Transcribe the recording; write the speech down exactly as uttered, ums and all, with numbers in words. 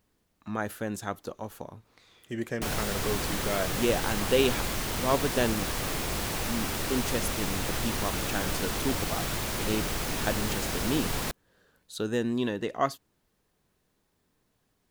my friends have to offer. He became the kind of go-to guy. Yeah, and they, rather than interest in the people I'm trying to talk about, they had interest in me. So then, you know, they asked